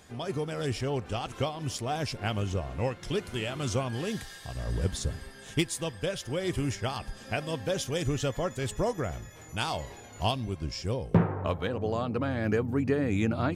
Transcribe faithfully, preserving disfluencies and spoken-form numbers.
Mike O'Meara Show dot com slash Amazon or click the Amazon link on our website. It's the best way to shop and the best way to support this program. Now, on with the show. Available on demand every day in